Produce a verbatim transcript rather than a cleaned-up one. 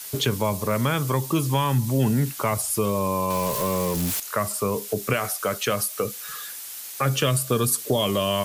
ceva vreme, vreo câțiva ani buni ca să, ca să oprească această, această răscoală